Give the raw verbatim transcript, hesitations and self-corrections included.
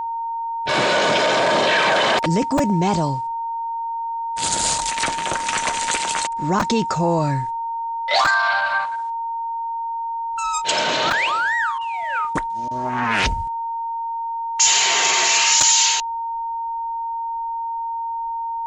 Liquid metal. Rocky core.